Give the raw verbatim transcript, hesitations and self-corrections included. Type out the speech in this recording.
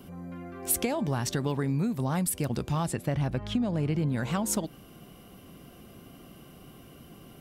Scale Blaster will remove limescale deposits that have accumulated in your household